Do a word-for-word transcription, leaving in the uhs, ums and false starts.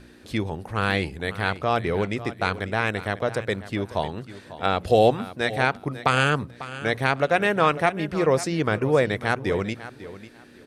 คิวของใครนะครับก็เดี๋ยววันนี้ติดตามกันได้นะครับก็จะเป็นคิวของอ่าผมนะครับคุณปาล์มนะครับแล้วก็แน่นอนครับมีพี่โรซี่มาด้วยนะครับเดี๋ยววันนี้